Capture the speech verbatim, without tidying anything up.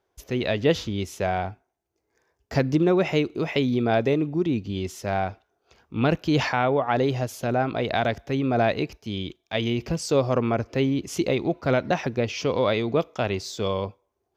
stay ajashiisa kadibna waxay waxay yimaadeen gurigiisa markii Xaawo calayha salaam ay aragtay malaa'igtii ayay ka soo hormartay si ay u kala dhax gasho oo ay uga qariso